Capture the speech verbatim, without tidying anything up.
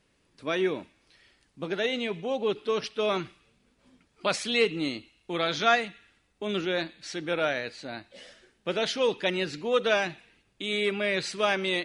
твою. Благодарение Богу то, что последний урожай, он уже собирается. Подошел конец года, и мы с вами